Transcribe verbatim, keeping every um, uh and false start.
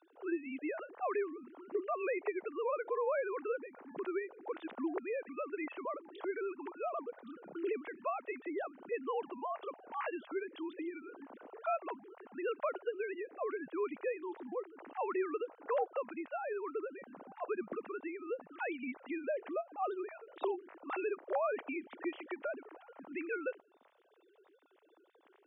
Light കിട്ടുന്ന വളരെ കുറവായതുകൊണ്ട് തന്നെ പൊതുവെ കുറച്ച് ഗ്ലൂമി ആയിട്ടുള്ള അന്തരീക്ഷമാണ് സ്വീഡനിൽ നമുക്ക് കാണാൻ പറ്റുന്നത്. ലിമിറ്റഡ് പാർട്ടി ചെയ്യാം എന്നോർത്ത് മാത്രം ആരും സ്വീഡൻ ചൂസ് ചെയ്യരുത്. കാരണം നിങ്ങൾ പഠിത്തം കഴിഞ്ഞ് അവിടെ ഒരു ജോലിക്കായി നോക്കുമ്പോൾ അവിടെയുള്ളത് ടോപ്പ് കമ്പനീസ് ആയതുകൊണ്ട് തന്നെ അവരും പ്രിഫർ ചെയ്യുന്നത് ഹൈലി സ്കിൽഡ് ആയിട്ടുള്ള ആളുകളെയാണ്. സോ നല്ലൊരു ക്വാളിറ്റി എഡ്യൂക്കേഷൻ കിട്ടാനും നിങ്ങളുടെ